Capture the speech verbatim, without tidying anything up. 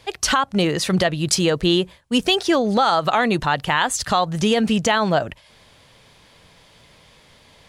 Like top news from W T O P, we think you'll love our new podcast called the D M V Download.